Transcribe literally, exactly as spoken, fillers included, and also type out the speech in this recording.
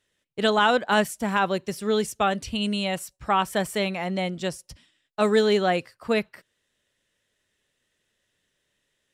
it allowed us to have like this really spontaneous processing and then just a really like quick